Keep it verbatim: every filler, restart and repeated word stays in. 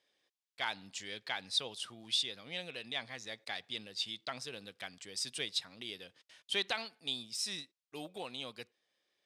感觉感受出现，因为那个能量开始在改变了，其实当事人的感觉是最强烈的。所以当你是如果你有个